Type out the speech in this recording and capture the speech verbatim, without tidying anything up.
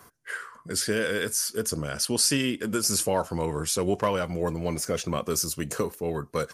It's it's it's a mess. We'll see. This is far from over, so we'll probably have more than one discussion about this as we go forward. But